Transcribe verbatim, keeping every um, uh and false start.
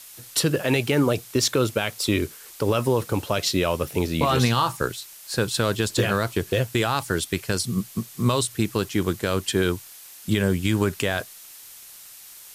to the, and again, like this goes back to the level of complexity, all the things that you well, just... Well, and the offers. So, so just to yeah. interrupt you, yeah. the offers, because m- most people that you would go to, you know, you would get